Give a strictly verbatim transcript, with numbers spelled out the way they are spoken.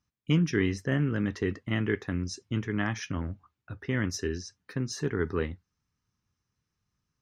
Injuries then limited Anderton's international appearances considerably.